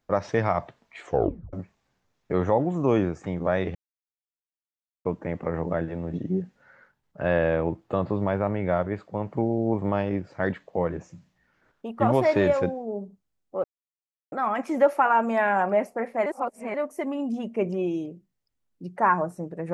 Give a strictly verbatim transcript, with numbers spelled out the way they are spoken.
pra ser rápido. Sabe? Eu jogo os dois, assim, vai que eu tenho pra jogar ali no dia. É, o- tanto os mais amigáveis quanto os mais hardcore, assim. E E qual você? seria Você... o. o- Não, antes de eu falar minha, minhas preferências, qual seria o que você me indica de, de carro, assim, pra jogar?